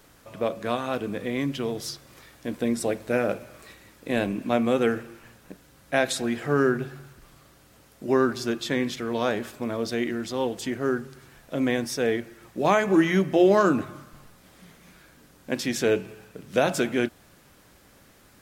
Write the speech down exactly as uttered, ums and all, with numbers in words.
about God and the angels and things like that. And my mother actually heard words that changed her life when I was eight years old. She heard a man say, "Why were you born?" And she said, "That's a good